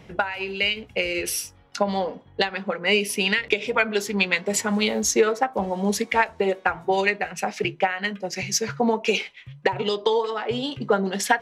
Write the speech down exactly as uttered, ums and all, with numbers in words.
baile es como la mejor medicina, que es que, por ejemplo, si mi mente está muy ansiosa, pongo música de tambores, danza africana, entonces eso es como que darlo todo ahí, y cuando uno está